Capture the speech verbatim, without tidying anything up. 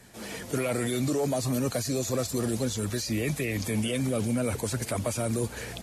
Pero la reunión duró más o menos casi dos horas, tuve reunión con el señor presidente, entendiendo algunas de las cosas que están pasando